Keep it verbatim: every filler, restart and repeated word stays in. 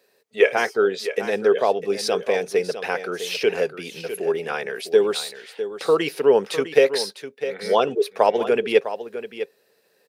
Yes. Packers, yes. and then there are probably yes. some fans saying the Packers should have beaten the forty-niners. There was Purdy threw them two picks. Two picks. One was probably going to be a probably going to be a